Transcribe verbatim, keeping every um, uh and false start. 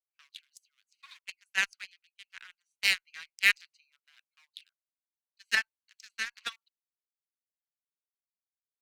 cultures through its food, because that's when you begin to understand the identity of that culture. Does that does that help?